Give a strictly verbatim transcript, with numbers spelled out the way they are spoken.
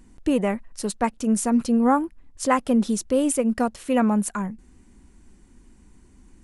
Peter, suspecting something wrong, slackened his pace and caught Philemon's arm.